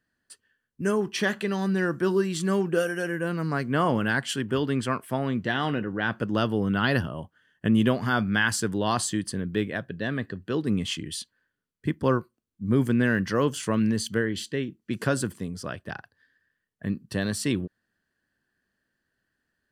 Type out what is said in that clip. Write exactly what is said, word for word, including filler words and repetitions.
no checking on their abilities, no da da da da da. And I'm like, no. And actually, buildings aren't falling down at a rapid level in Idaho, and you don't have massive lawsuits and a big epidemic of building issues. People are moving there in droves from this very state because of things like that. And Tennessee.